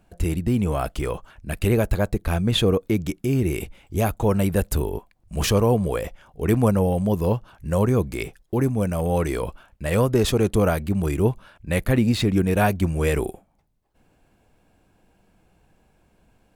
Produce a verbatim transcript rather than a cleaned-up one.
tĩri thĩinĩ wakĩo na kĩrĩ gatagatĩ ka mĩcoro ĩngĩ ĩrĩ ya kona ithatũ. Mũcoro ũmwe ũrĩ mwena wa ũmotho na ũrĩa ũngĩ ũrĩ mwena wa ũrĩo, na yothe ĩcoretwo rangi mũirũ na ĩkarigicĩrio nĩ rangi mwerũ.